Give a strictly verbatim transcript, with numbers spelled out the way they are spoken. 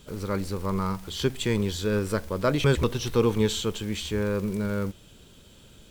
zrealizowana szybciej niż zakładaliśmy. Dotyczy to również oczywiście